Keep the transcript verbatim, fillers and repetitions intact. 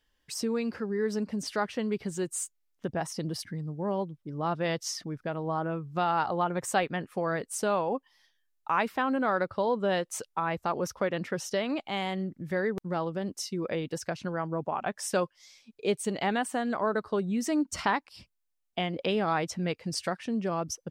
pursuing careers in construction because it's the best industry in the world. We love it. We've got a lot of uh, a lot of excitement for it. So I found an article that I thought was quite interesting and very relevant to a discussion around robotics. So it's an M S N article using tech and A I to make construction jobs